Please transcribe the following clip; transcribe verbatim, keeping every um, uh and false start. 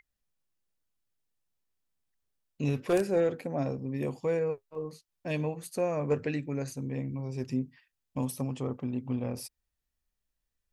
Después, a ver qué más, videojuegos. A mí me gusta ver películas también, no sé si a ti me gusta mucho ver películas.